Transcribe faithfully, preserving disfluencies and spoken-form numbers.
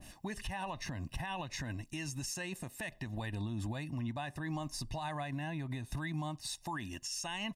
with Calitrin. Calitrin is the safe, effective way to lose weight. When you buy three months supply right now, you'll get three months free. It's science.